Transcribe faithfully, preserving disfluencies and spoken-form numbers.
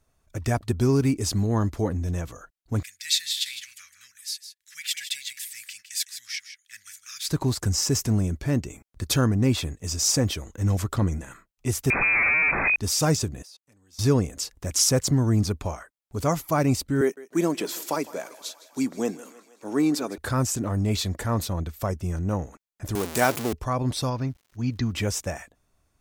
Adaptability is more important than ever. When conditions change without notice, quick strategic thinking is crucial. And with obstacles consistently impending, determination is essential in overcoming them. It's the decisiveness and resilience that sets Marines apart. With our fighting spirit, we don't just fight battles, we win them. Marines are the constant our nation counts on to fight the unknown. And through adaptable problem solving, we do just that.